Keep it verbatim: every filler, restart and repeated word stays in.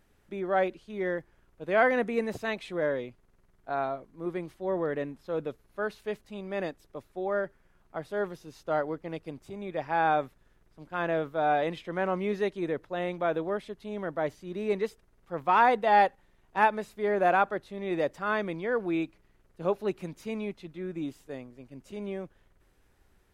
be right here, but they are going to be in the sanctuary uh, moving forward. And so the first fifteen minutes before our services start, we're going to continue to have some kind of uh, instrumental music, either playing by the worship team or by C D, and just provide that atmosphere, that opportunity, that time in your week to hopefully continue to do these things and continue